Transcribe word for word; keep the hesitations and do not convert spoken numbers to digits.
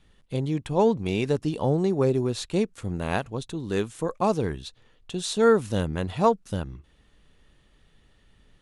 And you told me that the only way to escape from that was to live for others, to serve them and help them.